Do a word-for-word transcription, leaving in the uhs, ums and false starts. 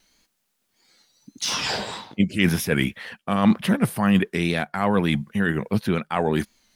in Kansas City. Um, trying to find a uh, hourly. Here we go. Let's do an hourly